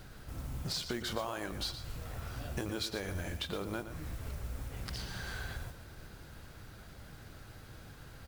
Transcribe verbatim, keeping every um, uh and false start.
This speaks volumes in this day and age, doesn't it?